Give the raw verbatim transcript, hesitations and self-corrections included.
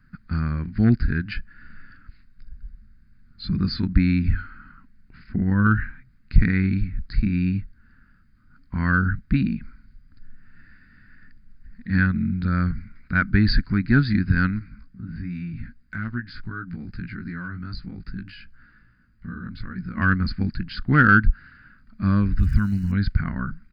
uh, voltage. So this will be four K T R B. And uh, that basically gives you then the average squared voltage, or the R M S voltage, or I'm sorry, the R M S voltage squared of the thermal noise power.